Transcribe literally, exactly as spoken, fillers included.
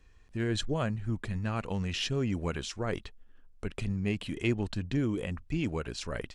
There is one who can not only show you what is right, but can make you able to do and be what is right.